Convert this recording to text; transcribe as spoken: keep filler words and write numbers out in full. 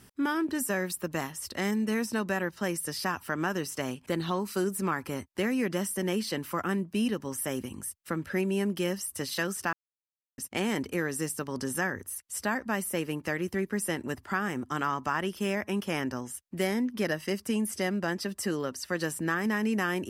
Mom deserves the best, and there's no better place to shop for Mother's Day than Whole Foods Market. They're your destination for unbeatable savings, from premium gifts to showstoppers and irresistible desserts. Start by saving thirty-three percent with Prime on all body care and candles. Then get a fifteen stem bunch of tulips for just nine ninety-nine